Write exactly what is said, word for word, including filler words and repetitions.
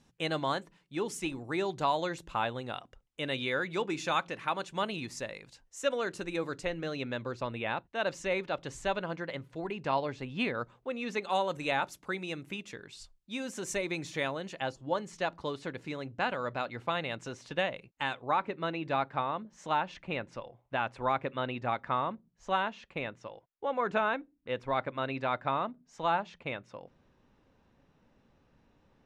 In a month, you'll see real dollars piling up. In a year, you'll be shocked at how much money you saved. Similar to the over ten million members on the app that have saved up to seven hundred forty dollars a year when using all of the app's premium features. Use the Savings Challenge as one step closer to feeling better about your finances today at rocketmoney.com slash cancel. That's rocketmoney.com slash cancel. One more time, it's rocketmoney.com slash cancel.